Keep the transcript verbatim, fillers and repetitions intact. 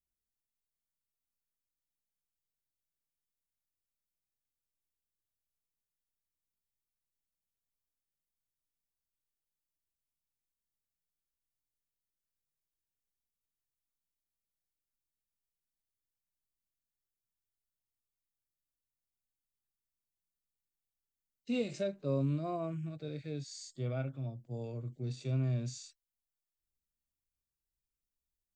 Sí, exacto, no, no te dejes llevar como por cuestiones